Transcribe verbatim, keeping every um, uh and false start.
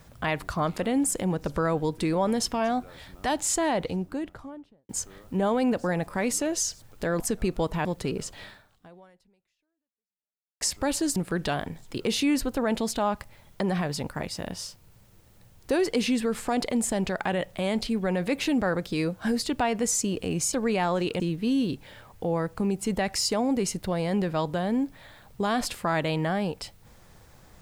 I have confidence in what the borough will do on this file. That said, in good conscience, knowing that we're in a crisis, there are lots of people with faculties. I wanted to make sure that expresses for done the issues with the rental stock and the housing crisis. Those issues were front and center at an anti-renoviction barbecue hosted by the C A C, Reality T V, or Comité d'Action des Citoyens de Verdun, last Friday night.